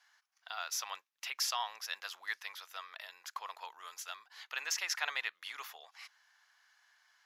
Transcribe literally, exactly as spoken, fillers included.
Uh, someone takes songs and does weird things with them and quote-unquote ruins them, but in this case kind of made it beautiful.